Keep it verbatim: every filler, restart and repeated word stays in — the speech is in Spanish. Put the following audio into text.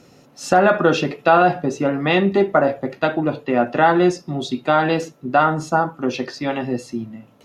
Sala proyectada especialmente para espectáculos teatrales, musicales, danza, proyecciones de cine.